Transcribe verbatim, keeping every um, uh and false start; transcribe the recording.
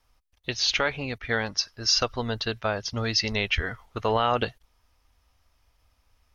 Its striking appearance is supplemented by its noisy nature, with a loud